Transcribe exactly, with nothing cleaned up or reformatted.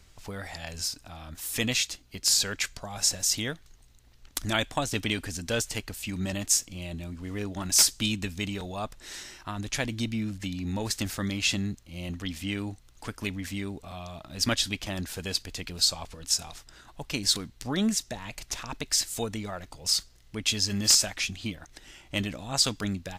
software has um, finished its search process here. Now I paused the video because it does take a few minutes, and uh, we really want to speed the video up um, to try to give you the most information and review, quickly review uh, as much as we can for this particular software itself. Okay, so it brings back topics for the articles, which is in this section here, and it also brings back